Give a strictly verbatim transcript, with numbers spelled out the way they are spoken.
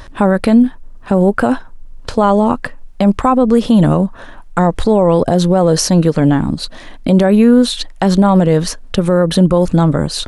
Hurricane, Hauka, Tlaloc, and probably Hino are plural as well as singular nouns, and are used as nominatives to verbs in both numbers.